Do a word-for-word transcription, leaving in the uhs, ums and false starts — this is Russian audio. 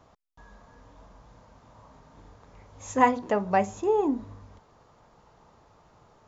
сальто в бассейн